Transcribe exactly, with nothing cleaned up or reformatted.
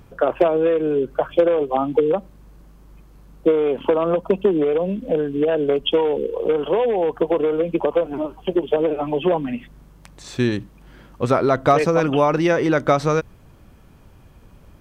casa del cajero del banco, ¿verdad? Que fueron los que estuvieron el día del hecho del robo que ocurrió el veinticuatro de enero en la sucursal del Banco Sudamérica. Sí. O sea, la casa del guardia y la casa de...